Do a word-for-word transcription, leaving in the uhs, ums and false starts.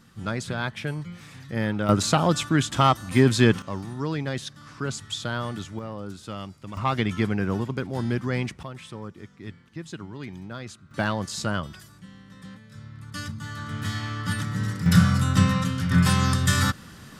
Nice action. And uh, the solid spruce top gives it a really nice crisp sound, as well as um, the mahogany giving it a little bit more mid-range punch, so it, it, it gives it a really nice balanced sound.